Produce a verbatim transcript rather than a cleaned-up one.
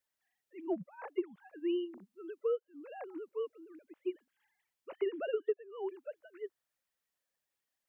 Tengo un patio, un jardín, donde puedo sembrar, donde puedo poner una piscina. Mas sin embargo, sí tengo un apartamento.